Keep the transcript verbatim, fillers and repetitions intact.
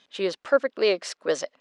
She is perfectly exquisite.